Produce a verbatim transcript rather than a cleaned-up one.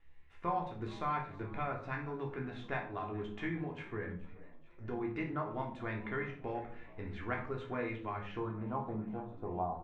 Thought of the sight of the pair tangled up in the step-ladder was too much for him, though he did not want to encourage Bob in his reckless ways by showing enough interest to laugh.